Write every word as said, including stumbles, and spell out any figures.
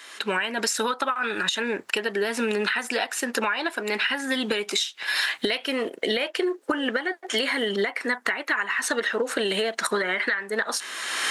معينه، بس هو طبعا عشان كده لازم ننحاز لاكسنت معينه فبننحاز للبريتش، لكن لكن كل بلد ليها اللكنه بتاعتها على حسب الحروف اللي هي بتاخدها. يعني احنا عندنا اصلا